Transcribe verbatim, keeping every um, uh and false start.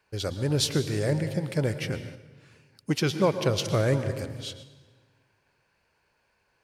There's a ministry of the Anglican Connection, which is not just for Anglicans.